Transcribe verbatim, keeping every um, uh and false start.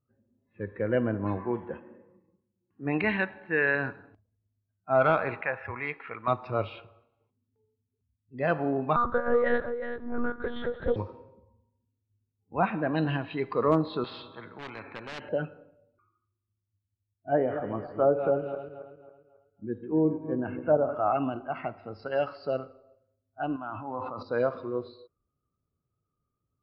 في الكلام الموجود ده. من جهة آراء الكاثوليك في المطهر جابوا بعض آيات واحدة منها في كورنثوس الأولى ثلاثة آية خمسة عشر بتقول إن احترق عمل أحد فسيخسر، أما هو فسيخلص